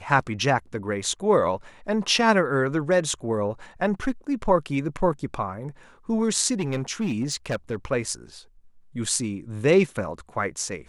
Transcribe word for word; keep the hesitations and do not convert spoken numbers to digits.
Happy Jack the Gray Squirrel, and Chatterer the Red Squirrel, and Prickly Porky the Porcupine, who were sitting in trees, kept their places. You see, they felt quite safe.